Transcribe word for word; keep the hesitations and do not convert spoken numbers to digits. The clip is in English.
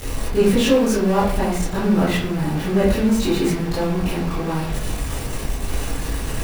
The official was a white-faced, unemotional man who left from his duties in a dull mechanical way.